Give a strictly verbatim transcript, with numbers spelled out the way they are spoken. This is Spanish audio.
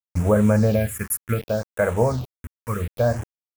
De igual manera se explota carbón, oro tal,